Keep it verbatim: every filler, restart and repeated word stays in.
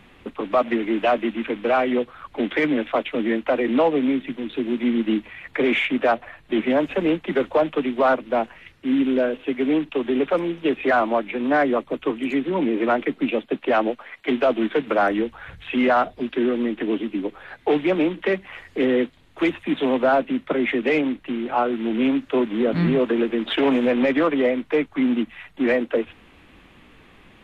è probabile che i dati di febbraio confermino e facciano diventare nove mesi consecutivi di crescita dei finanziamenti. Per quanto riguarda il segmento delle famiglie siamo a gennaio al quattordicesimo mese, ma anche qui ci aspettiamo che il dato di febbraio sia ulteriormente positivo. Ovviamente eh, questi sono dati precedenti al momento di avvio mm. delle tensioni nel Medio Oriente, quindi diventa